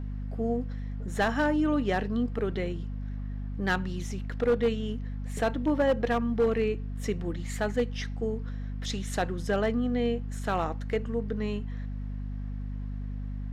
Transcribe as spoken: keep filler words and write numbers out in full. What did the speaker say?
ků zahájilo jarní prodej. Nabízí k prodeji sadbové brambory, cibulí sazečku, přísadu zeleniny, salát kedlubny,